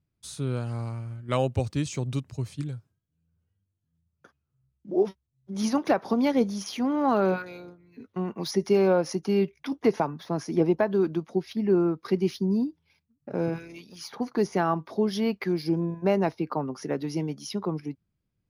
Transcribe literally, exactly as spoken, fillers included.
Ça l'a emporté sur d'autres profils? Bon, disons que la première édition, heu, on on c'était, heu, c'était toutes les femmes. Enfin, c'est il y avait pas de de profil, heu, prédéfini. Heu, il se trouve que c'est un projet que je mène à Fécamp, donc c'est la deuxième édition comme je le